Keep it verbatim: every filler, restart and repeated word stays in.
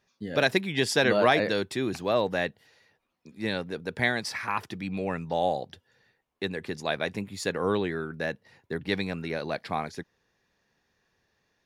Yeah. But I think you just said it but right, I, though, too, as well, that, you know, the, the parents have to be more involved in their kids' life. I think you said earlier that they're giving them the electronics. They're